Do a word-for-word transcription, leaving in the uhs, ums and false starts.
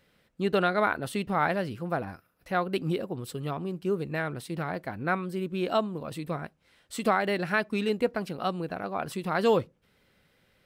Như tôi nói các bạn là suy thoái là gì? Không phải là theo cái định nghĩa của một số nhóm nghiên cứu ở Việt Nam là suy thoái cả năm giê đê pê âm được gọi suy thoái. Suy thoái đây là hai quý liên tiếp tăng trưởng âm người ta đã gọi là suy thoái rồi.